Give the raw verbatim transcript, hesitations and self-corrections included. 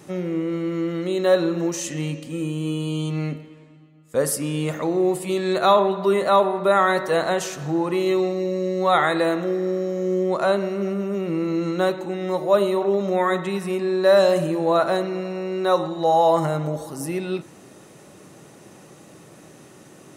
من المشركين فسيحوا في الأرض أربعة أشهر واعلموا أنكم غير معجز الله وأن الله مخزي